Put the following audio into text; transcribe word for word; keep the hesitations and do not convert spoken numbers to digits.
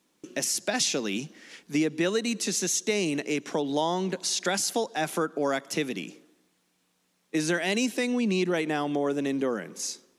especially the ability to sustain a prolonged stressful effort or activity. Is there anything we need right now more than endurance?